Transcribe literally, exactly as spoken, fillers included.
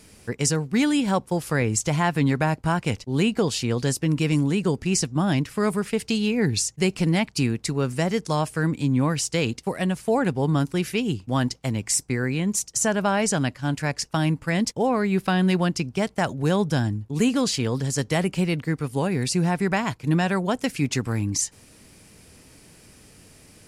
is a really helpful phrase to have in your back pocket. Legal Shield has been giving legal peace of mind for over fifty years. They connect you to a vetted law firm in your state for an affordable monthly fee. Want an experienced set of eyes on a contract's fine print, or you finally want to get that will done? Legal Shield has a dedicated group of lawyers who have your back, no matter what the future brings.